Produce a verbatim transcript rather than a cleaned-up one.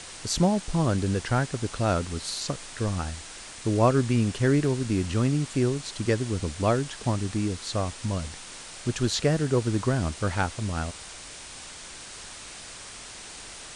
A small pond in the track of the cloud was sucked dry, the water being carried over the adjoining fields together with a large quantity of soft mud, which was scattered over the ground for half a mile.